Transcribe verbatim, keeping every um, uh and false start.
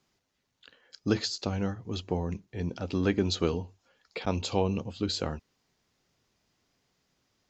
Lichtsteiner was born in Adligenswil, Canton of Lucerne.